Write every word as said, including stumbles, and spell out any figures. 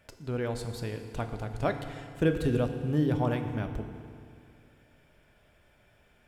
Då är det jag som säger tack och tack och tack. För det betyder att ni har hängt med på